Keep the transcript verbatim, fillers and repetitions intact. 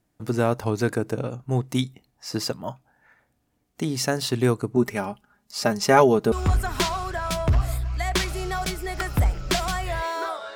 不知道投这个的目的是什么。第三十六个布条，闪瞎我的